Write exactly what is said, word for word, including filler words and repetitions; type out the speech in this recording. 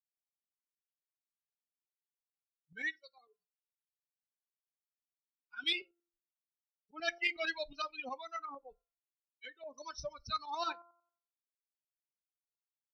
main কথা আমি কোনে কি কৰিব বুজাবুজি হ'ব না নহ'ব এইটো অসমত সমস্যা নহয়